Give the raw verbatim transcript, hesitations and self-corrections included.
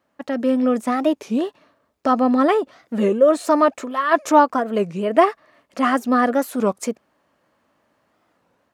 पटक बेङ्गलोर जाँदै थिएँ तब मलाई भेल्लोरसम्म ठुला ट्रकहरूले घेर्दा राजमार्ग सुरक्षित